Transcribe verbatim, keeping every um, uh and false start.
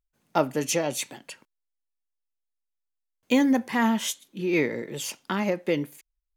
of the judgment. In the past years, I have been